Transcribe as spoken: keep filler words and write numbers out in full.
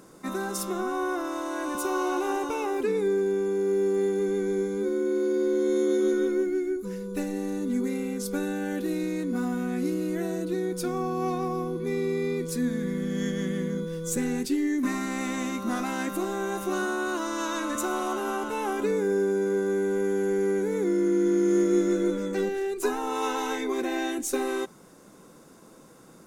That smile, it's all about you. Then you whispered in my ear and you told me to. Said you make my life worthwhile, it's all about you. And I would answer